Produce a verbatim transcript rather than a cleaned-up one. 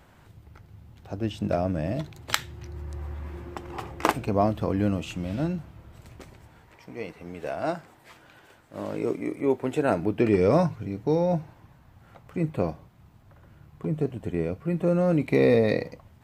닫으신 다음에 이렇게 마운트에 올려 놓으시면은 충전이 됩니다. 어, 요, 요, 요 본체는 못 드려요. 그리고 프린터 프린터도 드려요. 프린터는 이렇게